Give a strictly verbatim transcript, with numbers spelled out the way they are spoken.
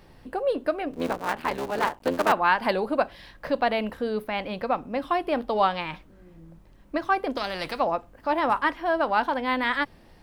ก็มีก็มีมีแบบว่าถ่ายรูปไว้แหละซึ่งก็แบบว่าถ่ายรูปคือแบบคือประเด็นคือแฟนเองก็แบบไม่ค่อยเตรียมตัวไงไม่ค่อยเตรียมตัวอะไรเลยก็บอกว่าเขาถามว่าอ่ะเธอแบบว่าขอแต่งงานนะ